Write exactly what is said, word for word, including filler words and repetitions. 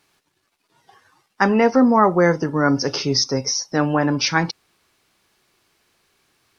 I'm never more aware of the room's acoustics than when I'm trying to